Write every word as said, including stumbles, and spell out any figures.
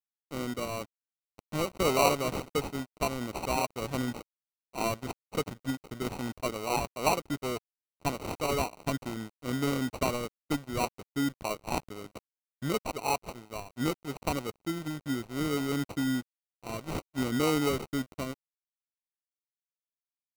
And uh, I hope that a lot of us, especially probably in the South, are hunting uh, just such a deep tradition quite a lot. A lot of people kind of start out hunting and then try to figure out the food part after it. Mitch the opposite of that. Mitch is kind of a foodie who is really into uh, just, you know, knowing where food comes